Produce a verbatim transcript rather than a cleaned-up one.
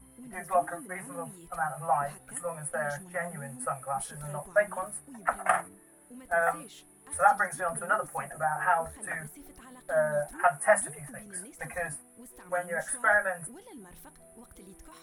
People are a reasonable amount of light as long as they're genuine sunglasses and not fake ones. um, so that brings me on to another point about how to uh, how to test a few things, because when you experiment